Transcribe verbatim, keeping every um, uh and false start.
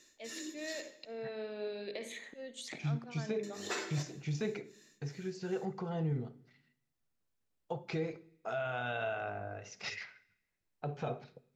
Est-ce que, euh, est-ce que tu serais Tu, encore tu un sais, humain? tu sais, tu sais que, est-ce que je serais encore un humain? Ok. Euh, est-ce que... Attends, attends.